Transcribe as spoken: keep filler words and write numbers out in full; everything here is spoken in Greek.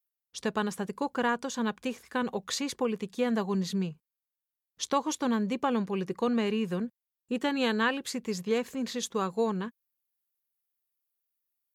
Στο επαναστατικό κράτος αναπτύχθηκαν οξύς πολιτικοί ανταγωνισμοί. Στόχος των αντίπαλων πολιτικών μερίδων ήταν η ανάληψη της διεύθυνσης του αγώνα